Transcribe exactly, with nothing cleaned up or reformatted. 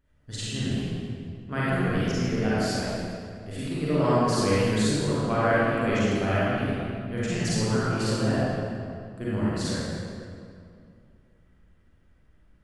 Mister Jimmy, my company is nearly out of sight. If you can get along this way through a simple quadratic equation by me, your transport will be so bad. Good morning, sir.